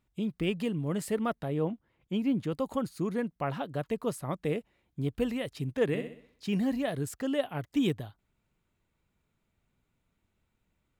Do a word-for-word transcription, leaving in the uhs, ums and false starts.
ᱤᱧ ᱯᱮᱜᱮᱞ ᱢᱚᱬᱮ ᱥᱮᱨᱢᱟ ᱛᱟᱭᱚᱢ ᱤᱧᱨᱮᱱ ᱡᱚᱛᱚᱠᱷᱚᱱ ᱥᱩᱨ ᱨᱮᱱ ᱯᱟᱲᱦᱟᱜ ᱜᱟᱛᱮ ᱠᱚ ᱥᱟᱶᱛᱮ ᱧᱮᱯᱮᱞ ᱨᱮᱭᱟᱜ ᱪᱤᱱᱛᱟᱹ ᱨᱮ ᱪᱤᱱᱦᱟᱹ ᱨᱮᱭᱟᱜ ᱨᱟᱹᱥᱠᱟᱹ ᱞᱮ ᱟᱹᱲᱛᱤ ᱮᱫᱟ ᱾